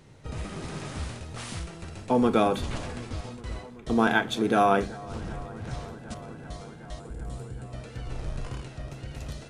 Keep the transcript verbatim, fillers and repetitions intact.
Oh my god. I might actually die.